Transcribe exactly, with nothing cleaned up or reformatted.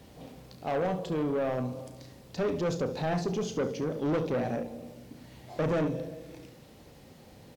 I want to um, take just a passage of Scripture, look at it, and then